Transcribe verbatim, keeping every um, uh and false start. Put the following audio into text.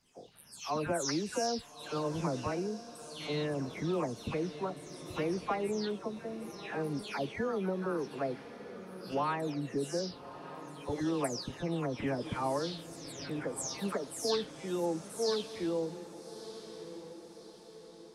I was at recess, and I was with my buddy, and we were like face, face fighting or something, and I can't remember like why we did this, but we were like pretending like we had powers. He was like, he was like force field, force field.